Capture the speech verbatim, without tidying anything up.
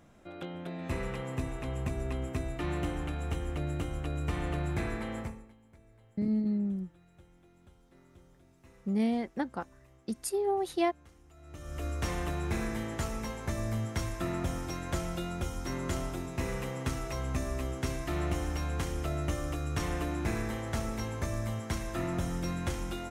うーん。ね、なんか、一応日焼